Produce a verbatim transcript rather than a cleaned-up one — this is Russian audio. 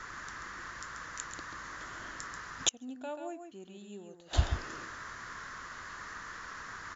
черниковой период